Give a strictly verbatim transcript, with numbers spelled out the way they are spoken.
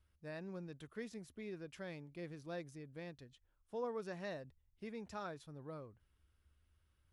Then, when the decreasing speed of the train gave his legs the advantage, Fuller was ahead, heaving ties from the road.